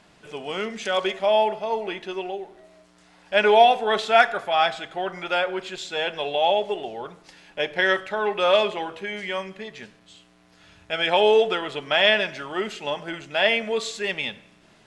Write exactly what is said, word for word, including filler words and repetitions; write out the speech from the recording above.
The womb shall be called holy to the Lord, and to offer a sacrifice according to that which is said in the law of the Lord, a pair of turtle doves or two young pigeons. And behold, there was a man in Jerusalem whose name was Simeon.